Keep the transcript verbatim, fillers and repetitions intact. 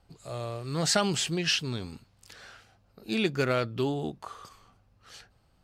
но самым смешным. Или городок,